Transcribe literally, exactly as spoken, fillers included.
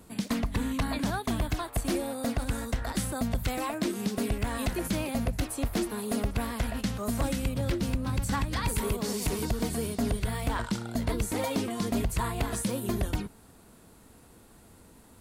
I know that you're party, oh, that's up the Ferrari you be right. You think say every pretty face now you're right, but boy you don't be my type. Say booty, say booty, say booty, liar. Them say you know they tire, say you love me.